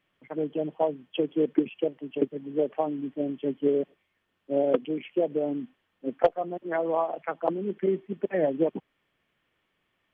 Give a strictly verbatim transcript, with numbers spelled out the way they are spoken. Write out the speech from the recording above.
o'shandan keyin hozirchaga peshkapgacha biza tonggacha jo'shkadan taqamani havo taqamani принципе